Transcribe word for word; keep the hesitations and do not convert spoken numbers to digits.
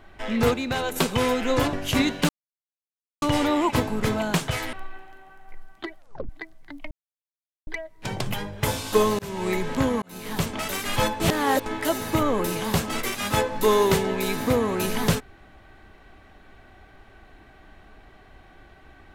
乗り回すほど人の心はボーイボーイ派サッカーボーイ派ボーイボーイ派